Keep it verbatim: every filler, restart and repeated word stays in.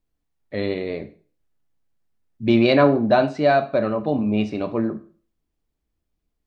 Eh, Viví en abundancia, pero no por mí, sino por,